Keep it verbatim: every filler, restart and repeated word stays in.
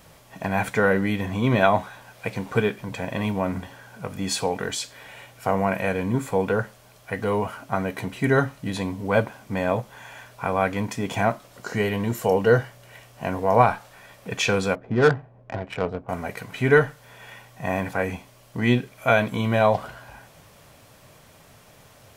And after I read an email, I can put it into any one of these folders. If I want to add a new folder, I go on the computer using webmail, I log into the account, create a new folder, and voila, it shows up here and it shows up on my computer. And if I read an email